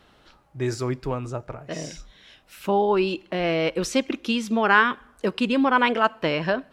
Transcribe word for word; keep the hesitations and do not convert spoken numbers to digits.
dezoito anos atrás. É. Foi... É, eu sempre quis morar... Eu queria morar na Inglaterra,